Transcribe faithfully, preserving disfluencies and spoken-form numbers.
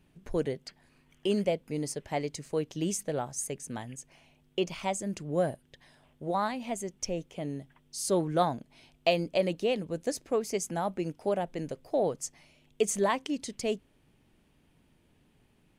put it in that municipality for at least the last six months. It hasn't worked. Why has it taken so long? And, and again, with this process now being caught up in the courts, it's likely to take